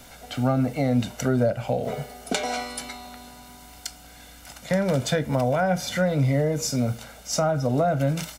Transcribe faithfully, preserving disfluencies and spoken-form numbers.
to run the end through that hole. Okay, I'm going to take my last string here. It's in the size eleven.